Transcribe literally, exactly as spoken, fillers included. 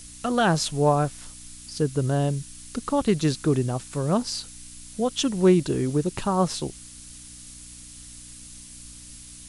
"Alas, wife," said the man, "the cottage is good enough for us. What should we do with a castle?"